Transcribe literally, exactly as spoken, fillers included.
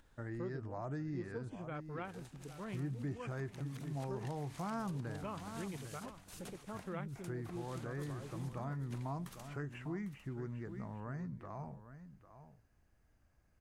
He is, a lot of years. The associative apparatus of the brain You'd be safe for the whole time down there. Bring it about, like a counteracting Three, four days, sometimes a month, six weeks, you wouldn't get no rain at all.